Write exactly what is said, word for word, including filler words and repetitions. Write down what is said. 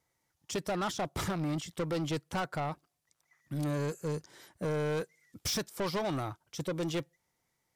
czy ta nasza pamięć to będzie taka yy, yy, yy, przetworzona, czy to będzie